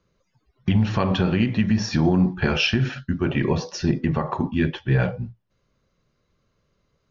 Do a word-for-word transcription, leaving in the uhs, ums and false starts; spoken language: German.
Infanteriedivision per Schiff über die Ostsee evakuiert werden.